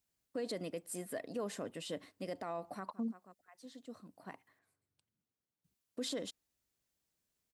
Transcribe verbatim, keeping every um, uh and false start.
挥着那个机子，右手就是那个刀，夸夸夸夸夸，其实就很快。不是，